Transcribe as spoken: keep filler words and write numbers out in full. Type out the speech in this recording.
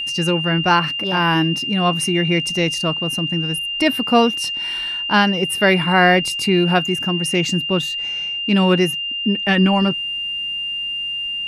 messages over and back. Yeah. And, you know, obviously you're here today to talk about something that is difficult and it's very hard to have these conversations, but, you know, it is a normal